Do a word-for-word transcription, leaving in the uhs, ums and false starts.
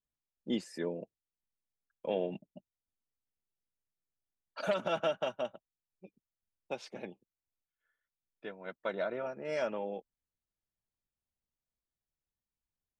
いいっすよ。おー確かに。でもやっぱりあれはね、あの、